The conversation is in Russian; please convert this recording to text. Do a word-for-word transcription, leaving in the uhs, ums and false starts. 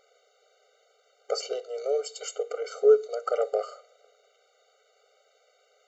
Последние новости, что происходит на Карабах.